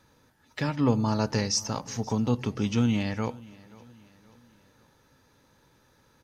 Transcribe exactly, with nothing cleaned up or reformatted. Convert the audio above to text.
Carlo Malatesta fu condotto prigioniero